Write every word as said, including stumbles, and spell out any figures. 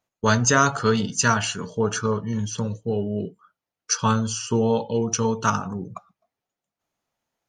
玩家可以驾驶货车运送货物穿梭欧洲大陆。